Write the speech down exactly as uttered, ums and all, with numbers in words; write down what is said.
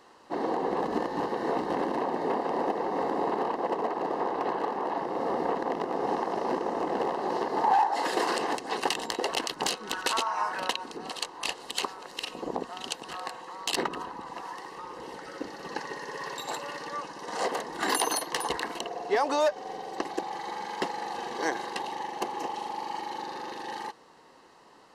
Yeah, I'm good.